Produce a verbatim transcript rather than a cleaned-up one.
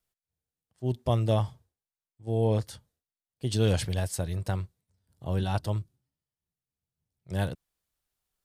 Foodpanda volt. Kicsit olyasmi lehet szerintem, ahogy látom. Mert